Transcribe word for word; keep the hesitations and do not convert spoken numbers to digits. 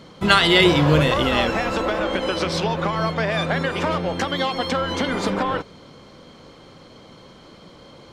ninety-eight, he won it, you know. Has a benefit. There's a slow car up ahead. And there's trouble coming off a turn two. Some cars.